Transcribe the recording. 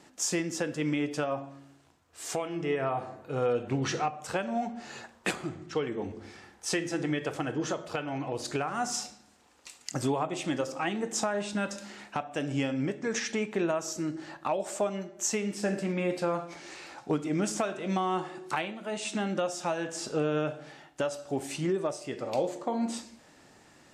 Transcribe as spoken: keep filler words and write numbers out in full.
zehn Zentimeter von der äh, Duschabtrennung, Entschuldigung, zehn Zentimeter von der Duschabtrennung aus Glas. So habe ich mir das eingezeichnet, habe dann hier einen Mittelsteg gelassen, auch von zehn Zentimeter. Und ihr müsst halt immer einrechnen, dass halt äh, das Profil, was hier drauf kommt,